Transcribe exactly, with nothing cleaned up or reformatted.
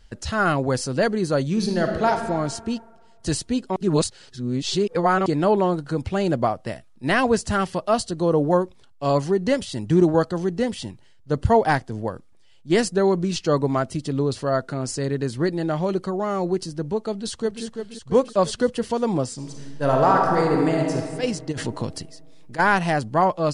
A time where celebrities are using their platform speak to speak on shit, I can no longer complain about that. Now it's time for us to go to work of redemption, do the work of redemption, the proactive work. Yes, there will be struggle. My teacher Louis Farrakhan said it is written in the Holy Quran, which is the book of the scripture, scripture, scripture book scripture, of scripture for the Muslims, that Allah created man to face difficulties. God has brought us